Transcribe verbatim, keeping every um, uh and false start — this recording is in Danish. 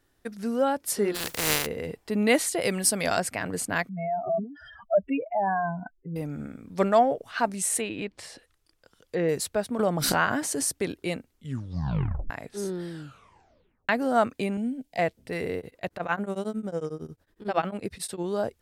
videre til øh, det næste emne, som jeg også gerne vil snakke med jer om. Og det er, øh, hvornår har vi set øh, spørgsmålet om racespil ind i lives? Mm. Snakket om inden, at, øh, at der var noget med, mm. der var nogle episoder